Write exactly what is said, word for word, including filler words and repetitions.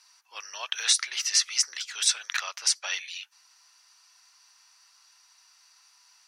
und nordöstlich des wesentlich größeren Kraters Bailly.